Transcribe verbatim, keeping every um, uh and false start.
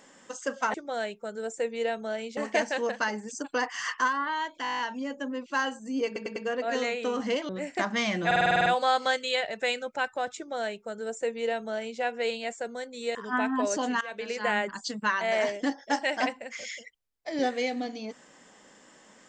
Você faz mãe, quando você vira mãe já. Porque a sua faz isso pra... Ah, tá. A minha também fazia. Agora que Olha eu tô aí. relendo, tá vendo? É uma mania, vem no pacote mãe. Quando você vira mãe, já vem essa mania no Ah, pacote de sonata já habilidades. ativada. É. Já vem a mania.